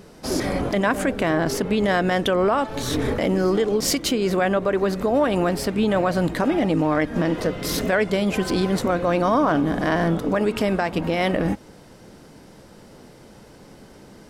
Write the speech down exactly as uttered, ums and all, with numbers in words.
In Africa, Sabina meant a lot in little cities where nobody was going. When Sabina wasn't coming anymore, it meant that very dangerous events were going on. And when we came back again,